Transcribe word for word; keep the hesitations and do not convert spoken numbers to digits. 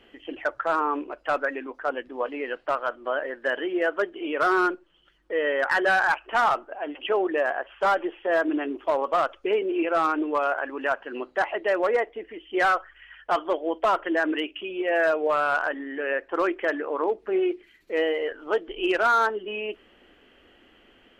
مجلس الحكام التابع للوكالة الدولية للطاقة الذرية ضد إيران على اعتاب الجولة السادسة من المفاوضات بين إيران والولايات المتحدة، ويأتي في سياق الضغوطات الأمريكية والترويكا الأوروبي ضد إيران